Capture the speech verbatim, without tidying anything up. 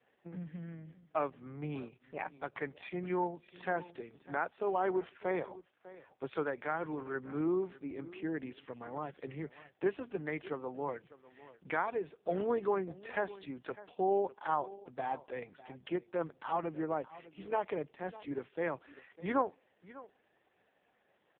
mm-hmm. of me, yeah. a continual testing, not so I would fail, but so that God will remove the impurities from my life. And here, this is the nature of the Lord. God is only going to test you to pull out the bad things, to get them out of your life. He's not going to test you to fail. You don't, you don't,